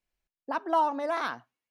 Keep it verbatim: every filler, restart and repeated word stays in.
รับรองไหมล่ะ